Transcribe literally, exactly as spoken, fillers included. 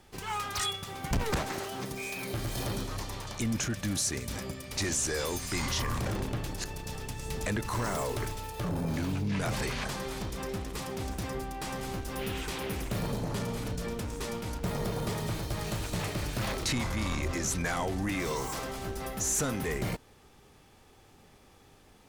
Introducing Gisele Bündchen. And a crowd who knew nothing. T V is now real. Sunday.